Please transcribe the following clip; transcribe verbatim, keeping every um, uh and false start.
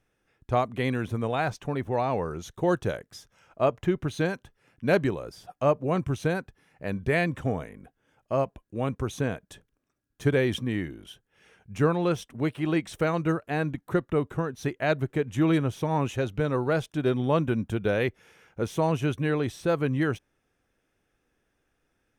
Top gainers in the last twenty-four hours, Cortex up two percent, Nebulous up one percent, and Dancoin up one percent. Today's news. Journalist, WikiLeaks founder, and cryptocurrency advocate Julian Assange has been arrested in London today. Assange's nearly seven years